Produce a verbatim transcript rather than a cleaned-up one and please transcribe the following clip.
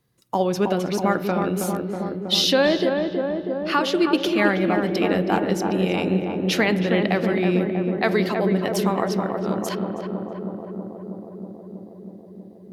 always with us, our smartphones. Should, how should we be caring about the data that is being transmitted every every couple minutes from our smartphones?